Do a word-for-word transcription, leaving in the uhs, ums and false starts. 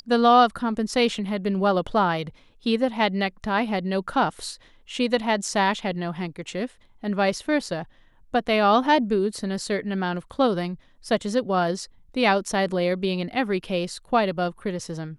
The law of compensation had been well applied. He that had necktie had no cuffs, she that had sash had no handkerchief, and vice versa. But they all had boots and a certain amount of clothing, such as it was, the outside layer being in every case quite above criticism.